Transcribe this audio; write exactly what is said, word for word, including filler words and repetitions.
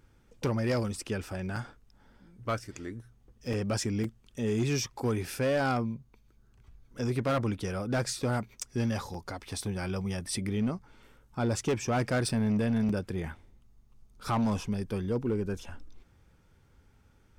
Τρομερή αγωνιστική Α1. Basket League. Ε, Basket League. Ε, ίσως κορυφαία εδώ και πάρα πολύ καιρό. Εντάξει, τώρα δεν έχω κάποια στο μυαλό μου για να τη συγκρίνω. Αλλά σκέψου, ΑΕΚ Άρης ενενήντα ένα ενενήντα τρία. Χαμός με το Λιόπουλο και τέτοια.